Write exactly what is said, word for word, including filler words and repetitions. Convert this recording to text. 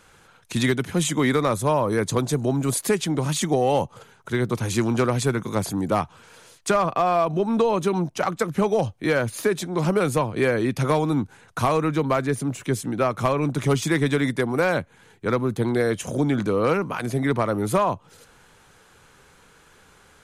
기지개도 펴시고 일어나서 예, 전체 몸 좀 스트레칭도 하시고 그렇게 또 다시 운전을 하셔야 될 것 같습니다. 자, 아, 몸도 좀 쫙쫙 펴고 예, 스트레칭도 하면서 예, 이 다가오는 가을을 좀 맞이했으면 좋겠습니다. 가을은 또 결실의 계절이기 때문에 여러분 댁내에 좋은 일들 많이 생기를 바라면서